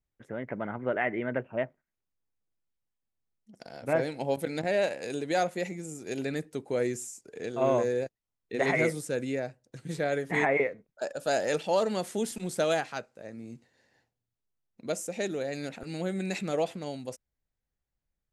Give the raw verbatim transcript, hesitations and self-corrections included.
ثواني، طب انا هفضل قاعد ايه مدى الحياه؟ آه، بس. فاهم. هو في النهاية اللي بيعرف يحجز، اللي نته كويس، اه، اللي, ده اللي جهازه حقيقة. سريع مش عارف ده ايه. حقيقة. فالحوار ما فيهوش مساواة حتى يعني. بس حلو يعني، المهم ان احنا رحنا وانبسطنا.